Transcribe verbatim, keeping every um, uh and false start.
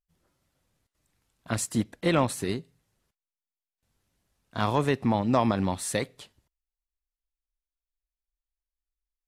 Un stipe élancé, un revêtement normalement sec,